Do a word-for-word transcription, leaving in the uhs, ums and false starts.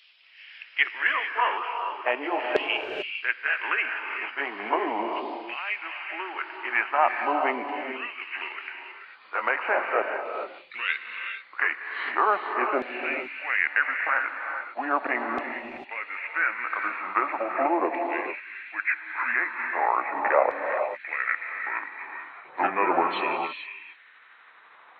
Get real close, and you'll see that that leak is being moved by the fluid. It is not moving through the fluid. That makes sense, doesn't it? Right. Okay, the Earth is in the same way at every planet. We are being moved by the spin of this invisible fluid of space, which creates stars and galaxies, planets, moons. In other words,